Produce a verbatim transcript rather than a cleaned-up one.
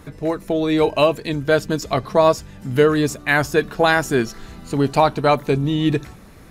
portfolio of investments across various asset classes. So we've talked about the need